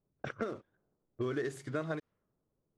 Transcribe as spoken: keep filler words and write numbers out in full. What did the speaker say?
Böyle eskiden hani